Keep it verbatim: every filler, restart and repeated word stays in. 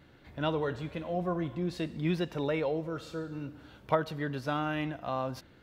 In other words, you can over-reduce it, use it to lay over certain parts of your design. Uh,